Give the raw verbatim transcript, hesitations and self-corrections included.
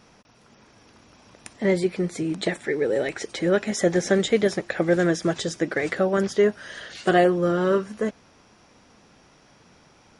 And as you can see, Jeffrey really likes it too. Like I said, the sunshade doesn't cover them as much as the Graco ones do, but I love the